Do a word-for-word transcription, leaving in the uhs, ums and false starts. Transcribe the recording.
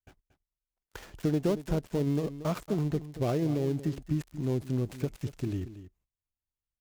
Johnny Dodds hat von achtzehnhundertzweiundneunzig bis neunzehnhundertvierzig gelebt.